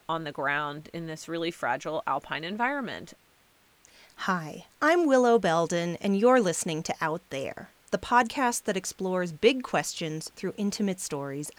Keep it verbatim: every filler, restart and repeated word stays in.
on the ground in this really fragile alpine environment. Hi, I'm Willow Belden, and you're listening to Out There, the podcast that explores big questions through intimate stories